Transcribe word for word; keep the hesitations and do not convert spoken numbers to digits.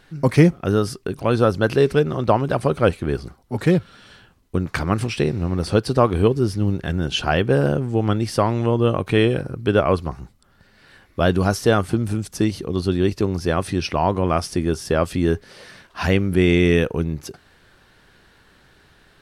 Okay. Also das ist quasi so als Medley drin und damit erfolgreich gewesen. Okay. Und kann man verstehen, wenn man das heutzutage hört, ist es nun eine Scheibe, wo man nicht sagen würde, okay, bitte ausmachen. Weil du hast ja fünfundfünfzig oder so die Richtung sehr viel Schlagerlastiges, sehr viel Heimweh und